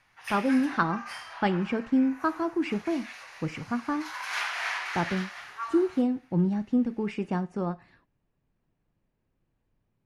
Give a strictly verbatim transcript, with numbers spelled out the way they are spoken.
宝贝你好，欢迎收听花花故事会，我是花花。宝贝，今天我们要听的故事叫做